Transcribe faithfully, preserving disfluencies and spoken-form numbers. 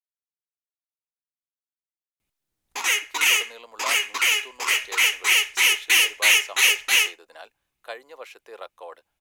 നീളമുള്ള നൂറ്റി തൊണ്ണൂറ് സ്റ്റേഷനുകളിൽ സ്പെഷ്യൽ പരിപാടി സംപ്രേഷണം ചെയ്തതിനാൽ കഴിഞ്ഞ വർഷത്തെ റെക്കോർഡ്